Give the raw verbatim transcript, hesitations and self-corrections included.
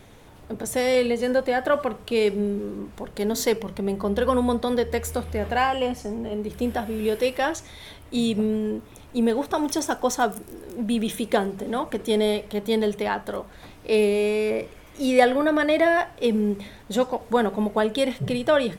Empecé leyendo teatro porque, porque, no sé, porque me encontré con un montón de textos teatrales en, en distintas bibliotecas y, y me gusta mucho esa cosa vivificante, ¿no? que, tiene, que tiene el teatro. Eh, y de alguna manera, eh, yo, bueno, como cualquier escritor, y